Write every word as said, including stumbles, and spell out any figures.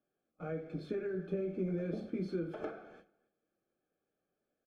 I considered taking this piece of